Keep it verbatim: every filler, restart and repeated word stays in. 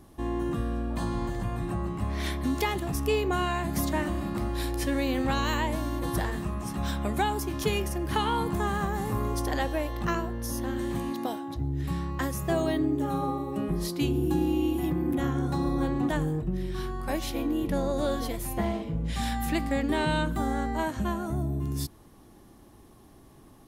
And dental ski marks track serene rides as on rosy cheeks and cold thighs celebrate outside. But as the windows steam now and the crochet needles, yes, they flicker now.